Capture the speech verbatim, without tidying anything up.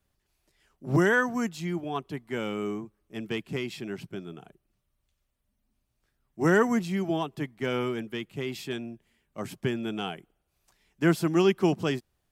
Where would you want to go and vacation or spend the night? Where would you want to go and vacation or spend the night? There's some really cool places.